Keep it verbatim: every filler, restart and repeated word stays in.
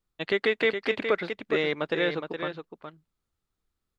¿Qué, qué, qué, qué tipo de, res- de materiales ocupan?